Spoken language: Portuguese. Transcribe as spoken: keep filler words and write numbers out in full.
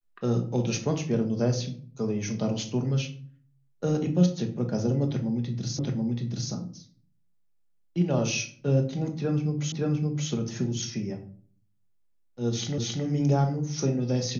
Uh, outras, pronto, vieram no décimo, que ali juntaram-se turmas. Uh, e posso dizer que, por acaso, era uma turma muito interessante. Turma muito interessante. E nós uh, tínhamos, tivemos, uma, tivemos uma professora de filosofia. Uh, se, não, se não me engano, foi no décimo,